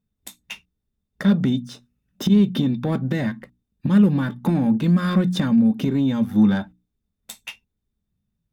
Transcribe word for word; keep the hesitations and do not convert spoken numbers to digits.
Kabic tye i kin pot dek ma lumak kongo gimaro camo ki ringo abula.